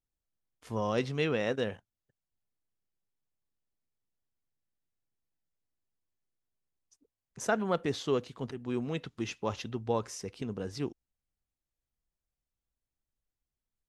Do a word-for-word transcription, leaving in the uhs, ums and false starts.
Floyd Mayweather. Sabe uma pessoa que contribuiu muito pro esporte do boxe aqui no Brasil?